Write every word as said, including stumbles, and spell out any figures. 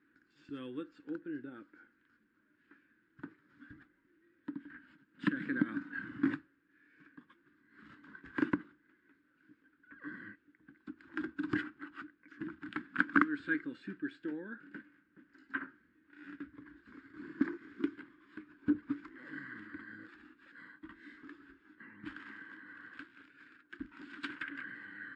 So let's open it up. Check it out. Motorcycle Superstore.